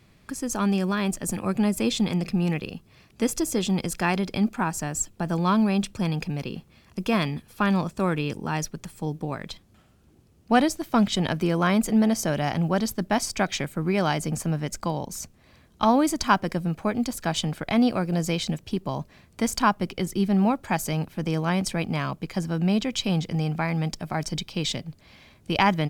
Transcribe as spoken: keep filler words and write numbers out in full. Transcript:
focuses on the Alliance as an organization in the community. This decision is guided in process by the Long Range Planning Committee. Again, final authority lies with the full board. What is the function of the Alliance in Minnesota, and what is the best structure for realizing some of its goals? Always a topic of important discussion for any organization of people, this topic is even more pressing for the Alliance right now because of a major change in the environment of arts education, the advent